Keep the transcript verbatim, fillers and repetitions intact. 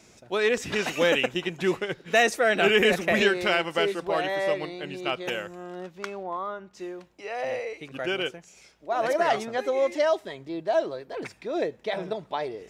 Well, it is his wedding. He can do it. That's fair enough. It is okay. weird to have a bachelor party wedding. for someone and he's not there. If you want to. Yay. He you did it. Wow, That's look at that. Awesome. You got the little tail thing, dude. That, look, that is good. Gavin, don't bite it.